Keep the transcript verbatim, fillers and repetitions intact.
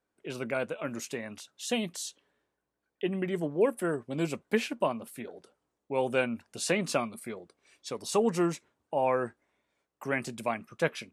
is the guy that understands saints. In medieval warfare, when there's a bishop on the field, well then, the saints on the field. So the soldiers are granted divine protection.